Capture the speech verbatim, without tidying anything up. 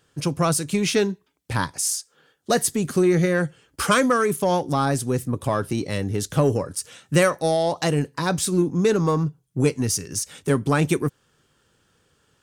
Potential prosecution? Pass. Let's be clear here. Primary fault lies with McCarthy and his cohorts. They're all, at an absolute minimum, witnesses. Their blanket